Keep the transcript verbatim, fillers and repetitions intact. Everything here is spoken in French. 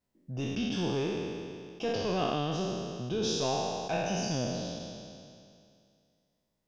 des Tourets, quatre-vingt-onze, deux cents, Athis-Mons.